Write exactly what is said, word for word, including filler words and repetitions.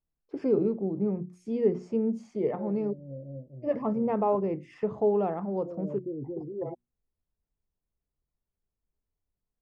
就是有一股那种鸡的腥气，然后那个哦那个溏心蛋把我给吃齁了，然后我从此哦，对对对，